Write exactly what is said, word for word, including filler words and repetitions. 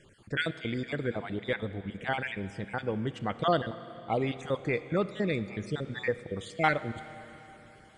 tanto el líder de la mayoría republicana en el Senado, Mitch McConnell, ha dicho que no tiene intención de forzar un